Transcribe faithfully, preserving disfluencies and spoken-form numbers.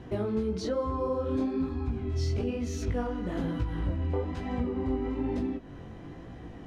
E ogni giorno si scaldava.